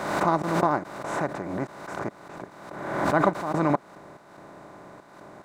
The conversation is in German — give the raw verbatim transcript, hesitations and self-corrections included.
Phase Nummer eins, Setting, die ist extrem wichtig. Dann kommt Phase Nummer